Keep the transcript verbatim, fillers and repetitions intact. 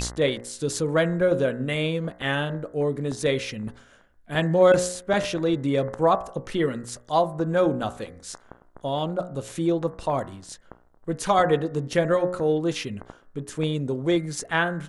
states to surrender their name and organization, and more especially the abrupt appearance of the Know-Nothings on the field of parties, retarded the general coalition between the Whigs and